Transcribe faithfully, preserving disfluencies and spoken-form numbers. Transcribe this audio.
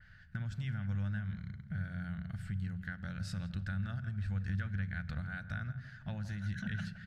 Na most nyilvánvalóan nem a fűnyírókábel szaladt utána, nem is volt egy agregátor a hátán, ahhoz egy, egy